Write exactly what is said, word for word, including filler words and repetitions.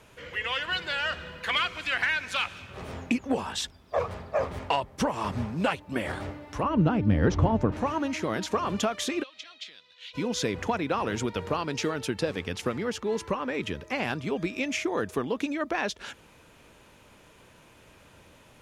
We know you're in there. Come out with your hands up. It was a prom nightmare. Prom nightmares call for prom insurance from Tuxedo Junction. You'll save twenty dollars with the prom insurance certificates from your school's prom agent, and you'll be insured for looking your best